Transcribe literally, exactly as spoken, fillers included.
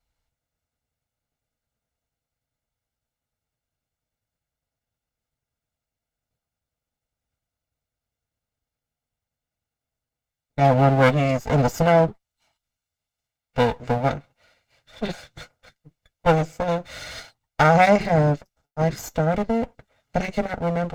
That one where he's in the snow. The the one. Listen, I have I've started it, but I cannot remember